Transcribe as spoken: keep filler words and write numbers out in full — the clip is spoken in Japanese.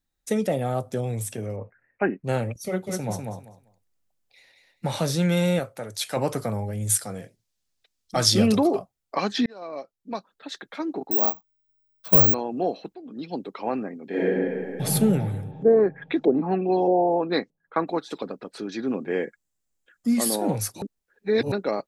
てみたいなって思うんですけど、はい。なんやろ、それこそまあ、まあ、初めやったら近場とかの方がいいんですかね。アジアインド、とか。アジア、まあ、確か韓国は、あはの、もうほとんど日本と変わんないので、い。あ、そうなんや。で、結構日本語ね、観光地とかだったら通じるので、え、あの、そうなんですか？で、なんか、